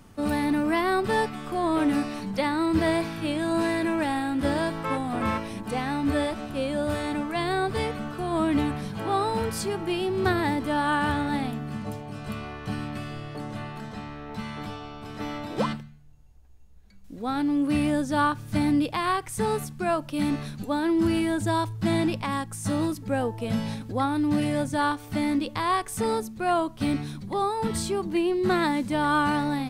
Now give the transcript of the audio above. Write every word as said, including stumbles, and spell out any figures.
And around the corner, down the hill and around the corner, down the hill and around the corner, won't you be my darling? One wheel's off and the axle's broken. One wheel's off and the axle's broken. One wheel's off and the axle's broken. Won't you be my darling?